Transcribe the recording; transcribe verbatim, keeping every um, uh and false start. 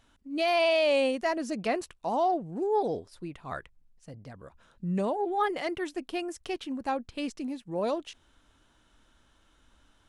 "Nay, that is against all rule, sweetheart," said Deborah. "No one enters the king's kitchen without tasting his royal ch